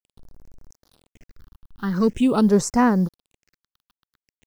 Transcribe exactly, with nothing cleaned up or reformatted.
I hope you understand.